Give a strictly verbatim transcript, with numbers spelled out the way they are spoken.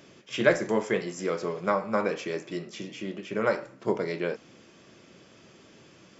she likes to go free and easy also now now that she has been she she she don't like tour packages